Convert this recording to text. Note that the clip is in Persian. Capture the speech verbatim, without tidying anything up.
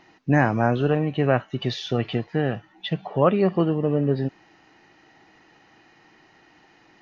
نه منظورم اینه که وقتی که ساکته چه کاری خودمون رو بندازیم